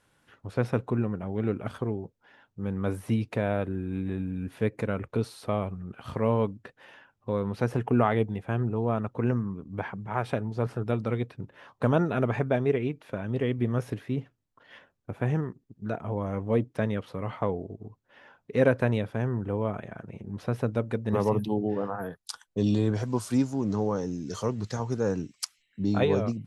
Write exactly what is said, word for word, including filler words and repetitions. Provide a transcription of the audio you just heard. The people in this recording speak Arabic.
مسلسل كله من اوله لاخره، من مزيكا للفكرة، القصة، الاخراج. هو المسلسل كله عاجبني، فاهم؟ اللي هو انا كل ما بح- بعشق المسلسل ده لدرجة ان كمان انا بحب امير عيد، فامير عيد بيمثل فيه، ففاهم. لا هو فايب تانية بصراحة، و ايرا تانية، فاهم؟ اللي هو يعني المسلسل ده بجد انا نفسي. برضو انا اللي بحبه في ريفو ان هو الاخراج بتاعه كده ال- ايوه، بيوديك